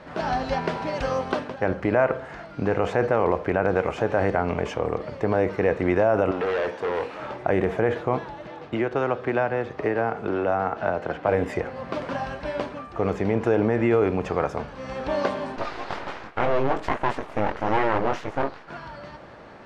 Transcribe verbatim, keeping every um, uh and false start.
El pilar de Rosetta, o los pilares de Rosetta, eran eso, el tema de creatividad, darle a esto aire fresco, y otro de los pilares era la uh, transparencia, conocimiento del medio y mucho corazón. Hay muchas cosas que tiene la música